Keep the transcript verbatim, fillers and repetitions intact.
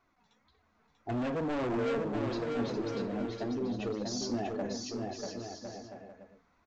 I'm never more aware of the alternatives than when I'm trying to enjoy a snack.